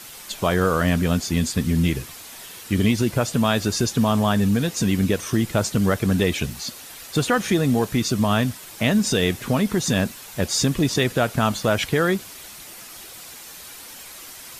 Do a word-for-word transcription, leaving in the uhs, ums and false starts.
fire or ambulance the instant you need it. You can easily customize the system online in minutes and even get free custom recommendations. So start feeling more peace of mind and save twenty percent at simply safe dot com slash carry.